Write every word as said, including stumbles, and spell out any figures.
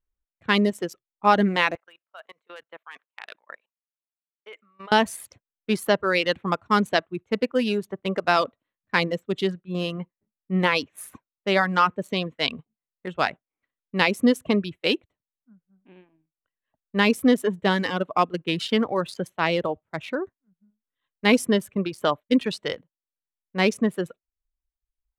kindness is automatically put into a different category. It must be separated from a concept we typically use to think about kindness, which is being nice. They are not the same thing. Here's why. Niceness can be faked. Mm-hmm. Niceness is done out of obligation or societal pressure. Mm-hmm. Niceness can be self-interested. Niceness is